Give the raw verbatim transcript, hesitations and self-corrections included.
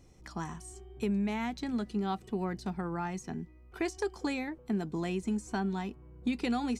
Class, imagine looking off towards a horizon, crystal clear in the blazing sunlight. You can only